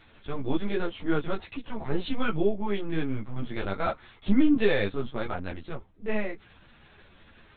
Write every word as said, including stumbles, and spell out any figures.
전 모든 게 다 중요하지만 특히 좀 관심을 모으고 있는 부분 중에 하나가 김민재 선수와의 만남이죠. 네.